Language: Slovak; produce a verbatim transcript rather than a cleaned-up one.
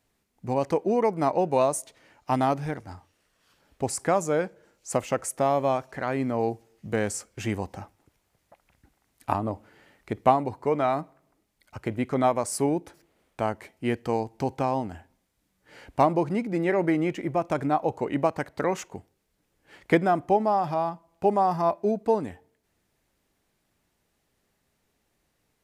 Bola to úrodná oblasť a nádherná. Po skaze sa však stáva krajinou bez života. Áno, keď Pán Boh koná a keď vykonáva súd, tak je to totálne. Pán Boh nikdy nerobí nič iba tak na oko, iba tak trošku. Keď nám pomáha, pomáha úplne.